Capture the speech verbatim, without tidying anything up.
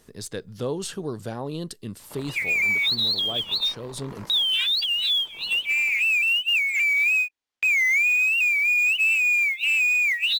is that those who were valiant and faithful in the premortal life were chosen and